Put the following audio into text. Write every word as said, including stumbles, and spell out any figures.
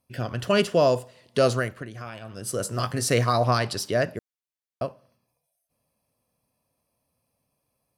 come. And twenty twelve does rank pretty high on this list. I'm not going to say how high just yet.